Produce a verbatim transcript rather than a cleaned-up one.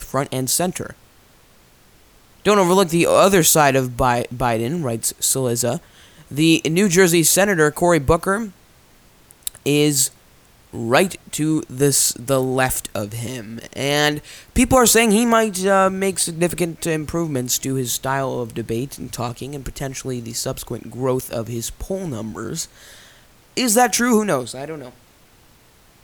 front and center. Don't overlook the other side of Bi- Biden, writes Saliza. The New Jersey Senator Cory Booker is right to this the left of him, and people are saying he might uh, make significant improvements to his style of debate and talking, and potentially the subsequent growth of his poll numbers. Is that true? Who knows? I don't know.